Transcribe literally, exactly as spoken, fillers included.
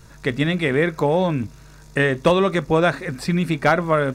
que tienen que ver con eh, todo lo que pueda significar